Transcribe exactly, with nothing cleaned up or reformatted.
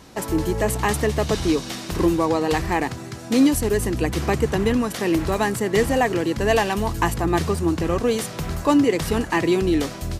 Las Tintitas hasta el Tapatío, rumbo a Guadalajara. Niños Héroes en Tlaquepaque también muestra lento avance desde la Glorieta del Álamo hasta Marcos Montero Ruiz, con dirección a Río Nilo.